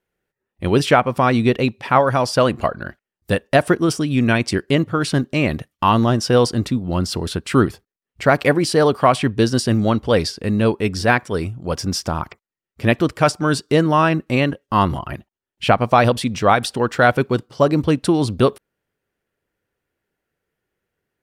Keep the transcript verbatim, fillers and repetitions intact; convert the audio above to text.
And with Shopify, you get a powerhouse selling partner that effortlessly unites your in-person and online sales into one source of truth. Track every sale across your business in one place and know exactly what's in stock. Connect with customers in-line and online. Shopify helps you drive store traffic with plug-and-play tools built